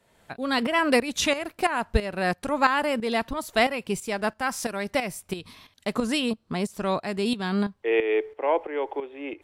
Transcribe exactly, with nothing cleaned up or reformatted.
Una grande ricerca per trovare delle atmosfere che si adattassero ai testi. È così, maestro Ede Ivan? È proprio così.